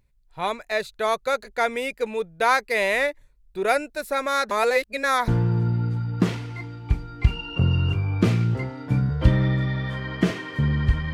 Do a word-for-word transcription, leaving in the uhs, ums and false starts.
हम स्टॉकक कमीक मुद्दाकेँ तुरन्त समाधान